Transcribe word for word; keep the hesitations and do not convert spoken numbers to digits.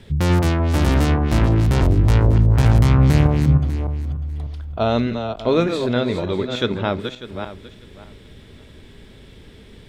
Um, although this is an early model which shouldn't have